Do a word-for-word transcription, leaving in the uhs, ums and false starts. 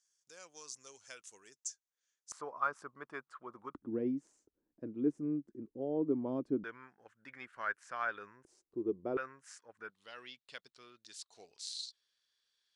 There was no help for it, so I submitted with good grace and listened in all the martyrdom of dignified silence to the balance of that very capital discourse.